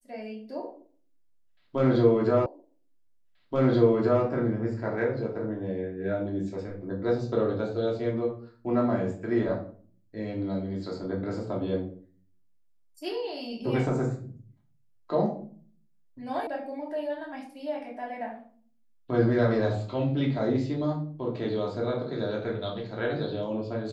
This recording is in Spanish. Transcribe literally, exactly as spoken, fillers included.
Freddy, ¿tú? Bueno, yo ya, bueno, yo ya terminé mis carreras, ya terminé de administración de empresas, pero ahorita estoy haciendo una maestría en la administración de empresas también. Sí, ¿Tú y qué estás? est- ¿Cómo? no, y ver cómo te iba en la maestría, qué tal era. Pues mira, mira, es complicadísima porque yo hace rato que ya había terminado mi carrera, ya llevo unos años